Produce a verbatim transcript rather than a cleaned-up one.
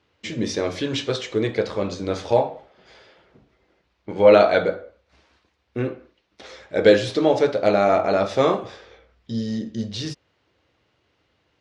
Mais c'est un film, je sais pas si tu connais quatre-vingt-dix-neuf francs. Voilà, eh ben, hmm. Eh ben justement, en fait, à la, à la fin, ils, ils disent